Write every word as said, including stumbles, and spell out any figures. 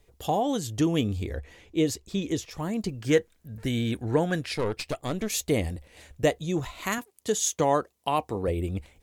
Paul is doing here is he is trying to get the Roman church to understand that you have to start operating